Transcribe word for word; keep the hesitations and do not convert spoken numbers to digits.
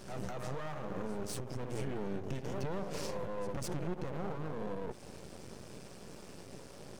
avoir euh, son point de vue euh, d'éditeur, euh, parce que notamment, hein,